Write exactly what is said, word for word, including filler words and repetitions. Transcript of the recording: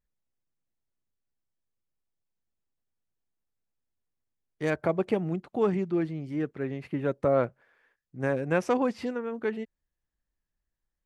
E acaba que é muito corrido hoje em dia pra gente que já tá, né, nessa rotina mesmo que a gente.